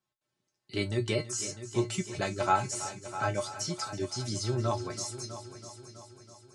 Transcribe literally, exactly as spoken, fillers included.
Les Nuggets occupent la grâce à leur titre de division Nord-Ouest.